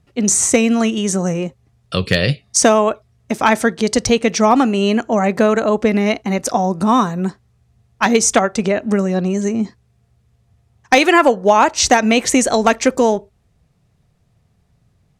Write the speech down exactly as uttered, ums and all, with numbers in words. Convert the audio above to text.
insanely easily. Okay. So if I forget to take a Dramamine or I go to open it and it's all gone, I start to get really uneasy. I even have a watch that makes these electrical